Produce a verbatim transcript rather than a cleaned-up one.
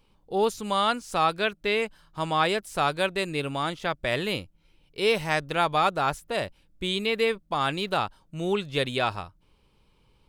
ओस्मान सागर ते हमायत सागर दे निर्माण शा पैह्‌लें, एह् हैदराबाद आस्तै पीने दे पानी दा मूल जरिया हा।